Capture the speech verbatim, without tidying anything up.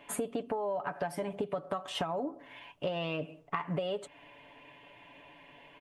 así tipo actuaciones tipo talk show. Eh, de hecho,